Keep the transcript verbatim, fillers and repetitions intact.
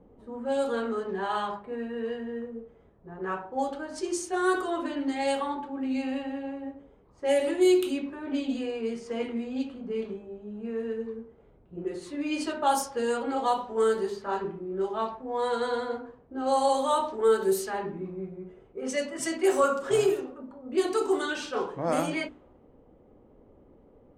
Souverain monarque, d'un apôtre si saint qu'on vénère en tout lieu, c'est lui qui peut lier, c'est lui qui délie. Qui ne suit ce pasteur n'aura point de salut, n'aura point, n'aura point de salut. Et c'était repris bientôt comme un chant. Ouais. Et il est